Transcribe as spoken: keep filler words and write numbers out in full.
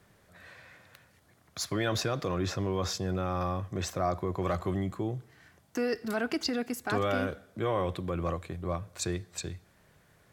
Vzpomínám si na to, no, když jsem byl vlastně na mistráku jako v Rakovníku. To je dva roky, tři roky zpátky? To je, jo, jo, to bude dva roky, dva, tři, tři.